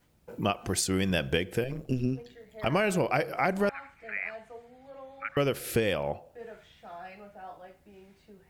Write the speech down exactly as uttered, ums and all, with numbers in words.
not pursuing that big thing, mm-hmm. I might as well. I, I'd rather I'd rather fail. Bit of shine without like being too